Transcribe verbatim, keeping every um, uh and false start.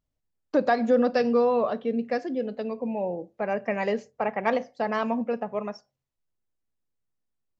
Total, yo no tengo, aquí en mi casa, yo no tengo como para canales, para canales, o sea, nada más en plataformas.